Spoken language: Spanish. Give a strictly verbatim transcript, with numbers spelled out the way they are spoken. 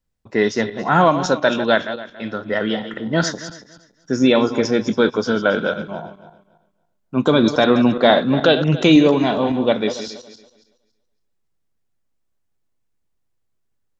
que decían como, ah, vamos a tal lugar en donde había leñosas. Entonces, digamos que ese tipo de cosas, la verdad, no, nunca me gustaron, nunca, nunca, nunca he ido a, una- a un lugar de esos.